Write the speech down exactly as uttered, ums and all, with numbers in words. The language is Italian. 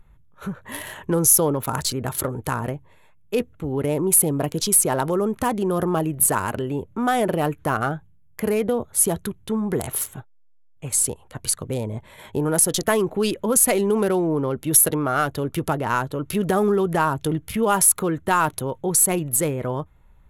Non sono facili da affrontare, eppure mi sembra che ci sia la volontà di normalizzarli, ma in realtà credo sia tutto un bluff. Eh sì, capisco bene, in una società in cui o sei il numero uno, il più streamato, il più pagato, il più downloadato, il più ascoltato, o sei zero,